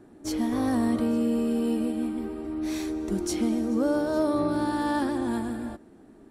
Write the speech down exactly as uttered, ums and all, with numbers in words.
자리 또 채워